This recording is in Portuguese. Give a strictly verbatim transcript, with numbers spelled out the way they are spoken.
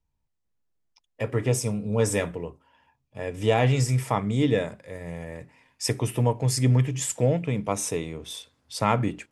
É porque, assim, um, um exemplo, é, viagens em família, é, você costuma conseguir muito desconto em passeios, sabe?